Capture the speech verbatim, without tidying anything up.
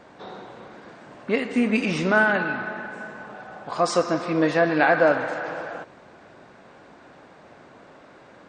يأتي بإجمال وخاصة في مجال العدد.